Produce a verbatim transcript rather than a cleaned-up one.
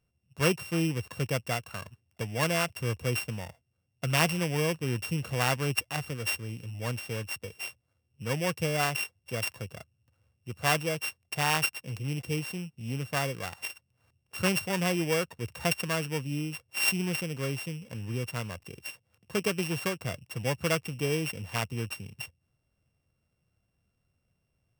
Break free with ClickUp dot com, the one app to replace them all. Imagine a world where your team collaborates effortlessly in one shared space. No more chaos, just ClickUp. Your projects, tasks, and communication unified at last. Transform how you work with customizable views, seamless integration, and real-time updates. ClickUp is your shortcut to more productive days and happier teams.